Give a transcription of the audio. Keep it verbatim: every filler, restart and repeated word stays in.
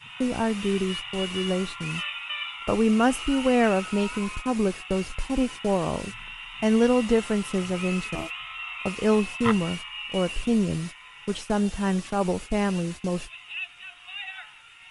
our duties toward relations, but we must beware of making public those petty quarrels and little differences of interest, of ill humor or opinion, which sometimes trouble families most